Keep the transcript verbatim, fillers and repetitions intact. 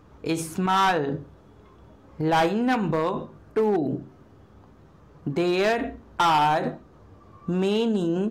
small. Line number two. There are many